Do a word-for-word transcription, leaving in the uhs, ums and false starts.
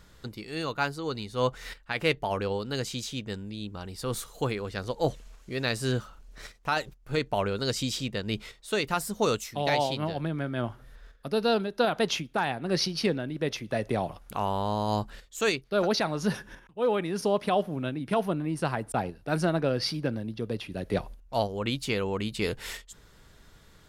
问题，因为我刚才是问你说还可以保留那个吸气能力吗？你说会，我想说哦，原来是它会保留那个吸气能力，所以它是会有取代性的。哦，没有没有没有。啊、哦，对对对啊，被取代啊，那个吸气的能力被取代掉了。哦，所以对我想的是，我以为你是说漂浮能力，漂浮能力是还在的，但是那个吸的能力就被取代掉。哦，我理解了，我理解了。